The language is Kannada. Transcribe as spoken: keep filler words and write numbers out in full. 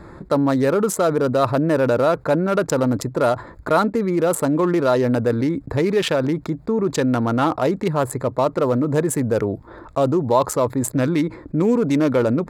ತಮ್ಮ ಎರಡು ಸಾವಿರದ ಹನ್ನೆರಡರ ಕನ್ನಡ ಚಲನಚಿತ್ರ ಕ್ರಾಂತಿವೀರ ಸಂಗೊಳ್ಳಿ ರಾಯಣ್ಣದಲ್ಲಿ ಧೈರ್ಯಶಾಲಿ ಕಿತ್ತೂರು ಚೆನ್ನಮ್ಮನ ಐತಿಹಾಸಿಕ ಪಾತ್ರವನ್ನು ಧರಿಸಿದ್ದರು. ಅದು ಬಾಕ್ಸ್ ಆಫೀಸ್ನಲ್ಲಿ ನೂರು ದಿನಗಳನ್ನು